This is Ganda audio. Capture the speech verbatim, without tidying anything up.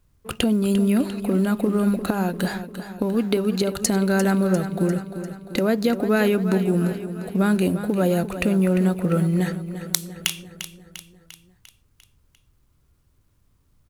Kutonnya ennyo ku lunaku lw'omukaaga obudde bujja kutangaalamu lwaggulu tewajja kubaayo bbugumu kubanga enkuba yakutonnya olunaku lwonna.